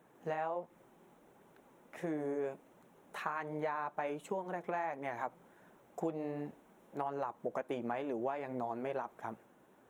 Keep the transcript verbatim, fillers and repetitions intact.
แล้วคือทานยาไปช่วงแรกๆเนี่ยครับคุณนอนหลับปกติไหมหรือว่ายังนอนไม่หลับครับ